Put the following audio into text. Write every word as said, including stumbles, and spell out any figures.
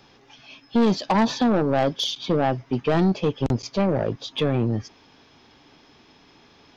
He is also alleged to have begun taking steroids during this.